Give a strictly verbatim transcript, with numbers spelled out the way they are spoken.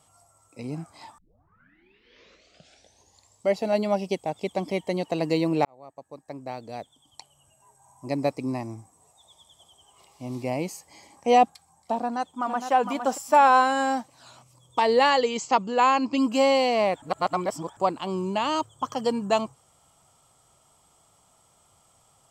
Ayan. Personal nyo makikita, kitang kita nyo talaga yung lawa papuntang dagat. Ang ganda tingnan. Ayan guys. Kaya tara na't mamasyal dito sa Palali, Sablan, Benguet. Natamnas buwan ang napakagandang